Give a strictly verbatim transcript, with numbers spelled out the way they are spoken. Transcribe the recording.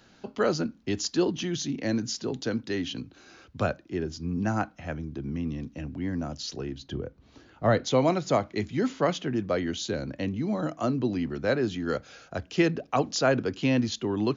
present, it's still juicy, and it's still temptation, but it is not having dominion, and we are not slaves to it. All right, so I want to talk, if you're frustrated by your sin and you are an unbeliever, that is, you're a, a kid outside of a candy store looking